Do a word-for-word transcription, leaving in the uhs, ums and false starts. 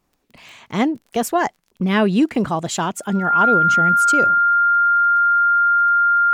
And guess what? Now you can call the shots on your auto insurance, too.